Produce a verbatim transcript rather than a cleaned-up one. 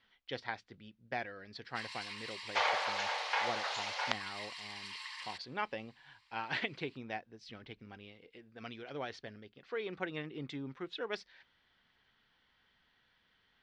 just has to be better. And so trying to find a middle place between what it costs now and costing nothing, uh, and taking that, that's, you know, taking money, the money you would otherwise spend and making it free and putting it into improved service,